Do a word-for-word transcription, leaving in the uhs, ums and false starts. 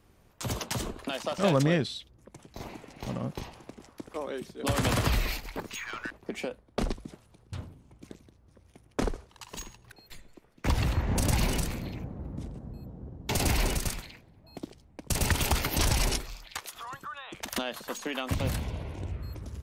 Nice, that's oh, let me ace. Why not? Oh, ace, yeah. Lower mid. Good shit. Nice, that's three downside.